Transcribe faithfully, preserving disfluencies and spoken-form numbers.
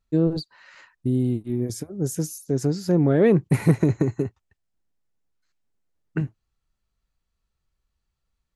y eso, esos, esos se mueven.